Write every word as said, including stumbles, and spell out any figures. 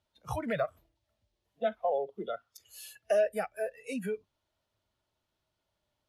Goedemiddag. Ja, hallo, goeiedag. Uh, ja, uh, even